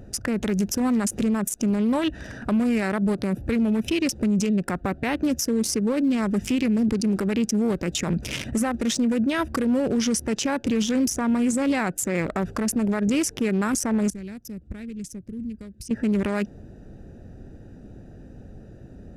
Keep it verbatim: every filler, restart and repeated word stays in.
Пускай традиционно с тринадцати ноль-ноль мы работаем в прямом эфире с понедельника по пятницу. Сегодня в эфире мы будем говорить вот о чем. С завтрашнего дня в Крыму ужесточат режим самоизоляции. В Красногвардейске на самоизоляцию отправили сотрудников психоневрологии.